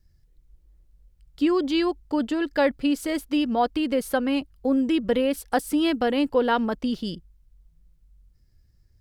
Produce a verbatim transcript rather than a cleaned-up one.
किऊजिउक कुजुल कड़फिसेस दी मौती दे समें उं'दी बरेस अस्सियें ब'रें कोला मती ही।